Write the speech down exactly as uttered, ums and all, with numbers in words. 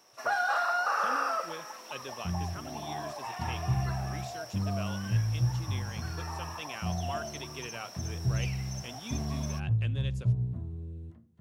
Come up with a device. Because how many years does it take for research and development, engineering, put something out, market it, get it out to it, right? And you do that, and then it's a